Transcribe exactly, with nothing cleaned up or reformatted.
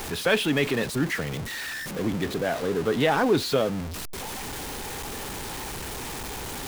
especially making it through training. And we can get to that later. But yeah, I was, um,